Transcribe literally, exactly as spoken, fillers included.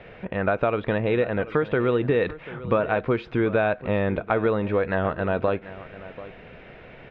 and I thought I was going to hate it, and at first I really did, but I pushed through that, and I really enjoy it now, and I'd like